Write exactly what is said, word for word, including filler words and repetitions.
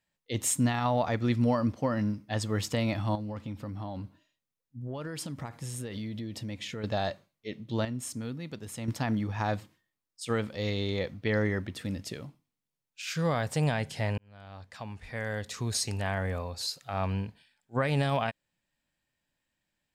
it's now, I believe, more important as we're staying at home, working from home. What are some practices that you do to make sure that it blends smoothly, but at the same time you have sort of a barrier between the two? Sure, I think I can uh, compare two scenarios. Um, right now, I